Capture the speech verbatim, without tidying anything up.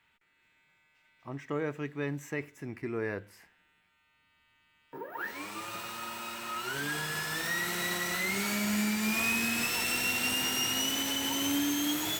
Ansteuerfrequenz sechzehn Kilohertz.